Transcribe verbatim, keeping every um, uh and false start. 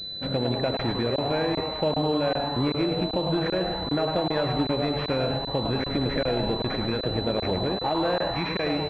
komunikacji zbiorowej w formule niewielki podwyżek, natomiast dużo większe podwyżki musiały dotyczyć biletów jednorazowych, ale dzisiaj